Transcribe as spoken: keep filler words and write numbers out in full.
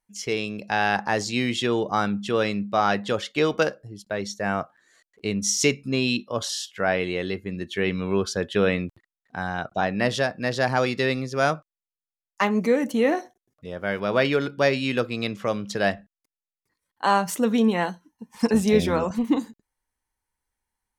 Uh, as usual, I'm joined by Josh Gilbert, who's based out in Sydney, Australia, living the dream. We're also joined uh, by Neja. Neja, how are you doing as well? I'm good. You? Yeah, very well. Where are you? Where are you logging in from today? Uh, Slovenia, as usual.